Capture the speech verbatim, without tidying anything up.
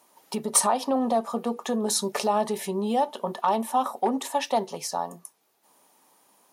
Die Bezeichnungen der Produkte müssen klar definiert und einfach und verständlich sein.